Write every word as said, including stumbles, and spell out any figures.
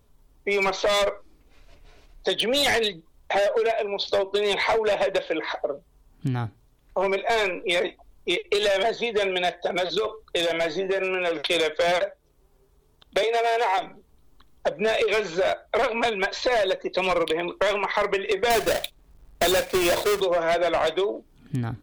في مسار تجميع هؤلاء المستوطنين حول هدف الحرب. نعم. هم الآن ي... إلى مزيدا من التمزق، إلى مزيدا من الخلافات، بينما نعم أبناء غزة رغم المأساة التي تمر بهم، رغم حرب الإبادة التي يخوضها هذا العدو، نعم.